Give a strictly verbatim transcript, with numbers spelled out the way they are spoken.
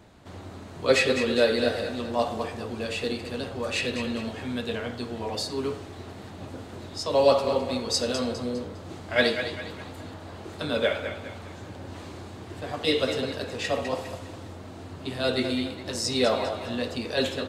وأشهد أن لا إله إلا الله وحده لا شريك له وأشهد أن محمدا عبده ورسوله صلوات ربي وسلامه عليه. أما بعد، فحقيقة أتشرف بهذه الزيارة التي ألتقي